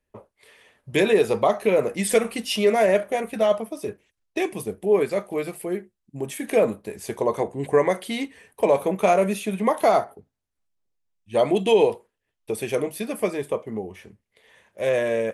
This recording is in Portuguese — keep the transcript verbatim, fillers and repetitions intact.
Beleza, bacana. Isso era o que tinha na época, era o que dava pra fazer. Tempos depois, a coisa foi modificando. Te- Você coloca um chroma key, coloca um cara vestido de macaco. Já mudou. Então você já não precisa fazer stop motion.